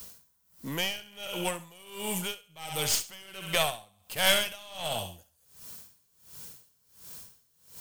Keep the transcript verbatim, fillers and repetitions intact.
Men were moved by the Spirit of God, carried on